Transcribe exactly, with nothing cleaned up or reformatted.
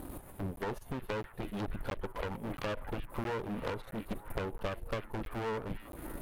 Im Westen folgte ihr die Katakombengrabkultur, im Osten die Golgatha-Kultur und